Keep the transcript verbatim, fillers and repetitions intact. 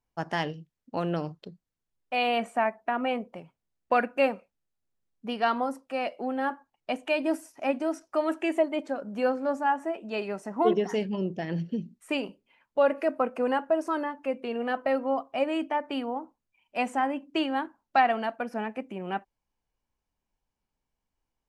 fatal, ¿o no? Tú- Exactamente. ¿Por qué? Digamos que una, es que ellos, ellos, ¿cómo es que dice el dicho? Dios los hace y ellos se juntan. Ellos se juntan. Sí. ¿Por qué? Porque una persona que tiene un apego evitativo es adictiva para una persona que tiene un